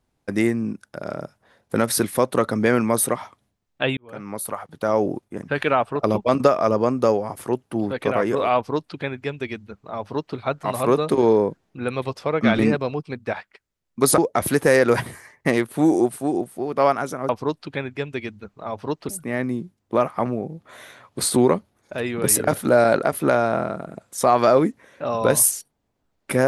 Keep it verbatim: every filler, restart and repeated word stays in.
بعدين آه، في نفس الفترة كان بيعمل مسرح. كان ايوه. المسرح بتاعه يعني فاكر عفروتو. ألاباندا ألاباندا وعفروتو فاكر عفرو... وطريقة. عفروتو كانت جامده جدا، عفروتو لحد النهارده عفروتو لما بتفرج عليها من بموت من الضحك. بص قفلتها هي الواحد فوق وفوق وفوق طبعا حسن عفروتو كانت جامده جدا، عفروتو. حسني يعني الله يرحمه والصورة. ايوه بس ايوه. القفلة القفلة صعبة قوي. اه. بس